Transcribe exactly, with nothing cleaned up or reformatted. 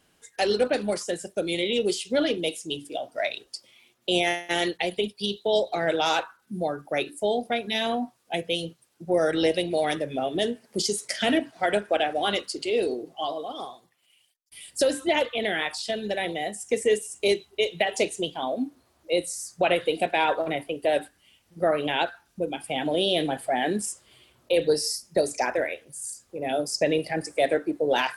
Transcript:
a little bit more sense of community, which really makes me feel great. And I think people are a lot more grateful right now. I think we're living more in the moment, which is kind of part of what I wanted to do all along. So it's that interaction that I miss, because it's it, it that takes me home. It's what I think about when I think of growing up with my family and my friends. It was those gatherings, you know, spending time together, people laughing